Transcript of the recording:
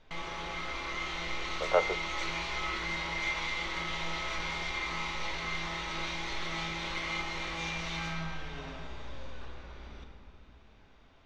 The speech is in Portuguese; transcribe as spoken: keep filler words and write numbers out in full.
Tá tudo.